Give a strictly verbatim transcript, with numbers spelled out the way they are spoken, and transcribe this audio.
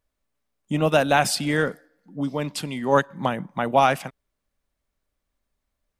You know that last year we went to New York, my, my wife and